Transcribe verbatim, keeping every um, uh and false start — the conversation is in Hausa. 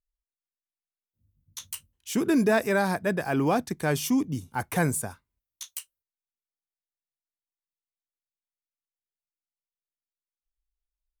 Shuɗin da'ira haɗe da alwatika shuɗi a kansa.